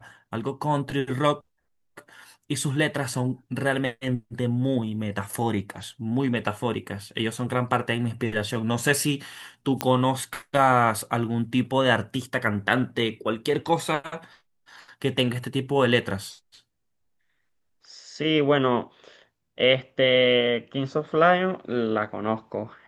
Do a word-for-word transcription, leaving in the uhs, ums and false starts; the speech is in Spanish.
algo country rock, y sus letras son realmente muy metafóricas, muy metafóricas. Ellos son gran parte de mi inspiración. No sé si tú conozcas algún tipo de artista, cantante, cualquier cosa que tenga este tipo de letras. Sí, bueno, este, Kings of Lion la conozco.